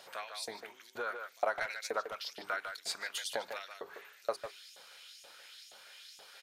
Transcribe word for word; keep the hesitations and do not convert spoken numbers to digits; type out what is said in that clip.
fundamental, sem dúvida, para garantir a continuidade do crescimento sustentável das